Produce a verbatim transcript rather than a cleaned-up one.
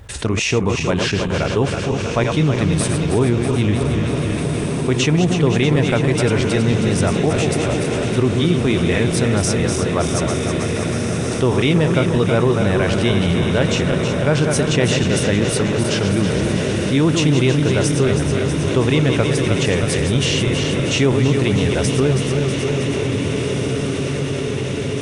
в трущобах больших городов, покинутыми судьбою и людьми. Почему в то время, как эти рождены в низах общества, другие появляются на свет Творца? В то время как благородное рождение и удача, кажется, чаще достаются худшим людям и очень редко достойным, в то время как встречаются нищие, чье внутреннее достоинство